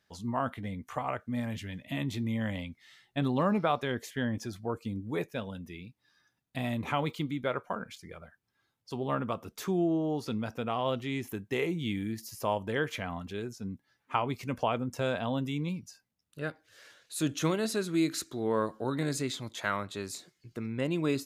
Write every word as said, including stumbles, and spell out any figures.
marketing, product management, engineering, and learn about their experiences working with L and D and how we can be better partners together. So we'll learn about the tools and methodologies that they use to solve their challenges and how we can apply them to L and D needs. Yeah. So join us as we explore organizational challenges, the many ways